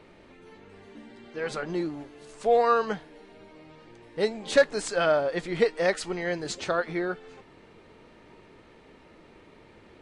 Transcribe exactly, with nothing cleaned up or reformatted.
There's our new form. And check this, uh, if you hit X when you're in this chart here,